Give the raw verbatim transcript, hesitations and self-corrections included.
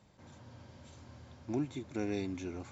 мультик про рейнджеров